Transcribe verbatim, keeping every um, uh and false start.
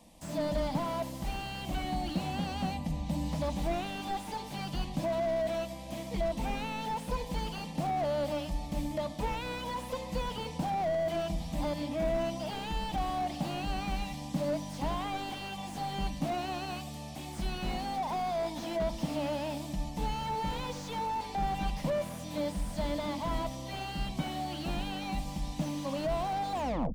Said a happy new year. Now bring us some figgy pudding. Now bring us some figgy pudding. Now bring us some figgy pudding and bring it out here. The tidings we bring to you and your king. We wish you a Merry Christmas and a happy new year. We all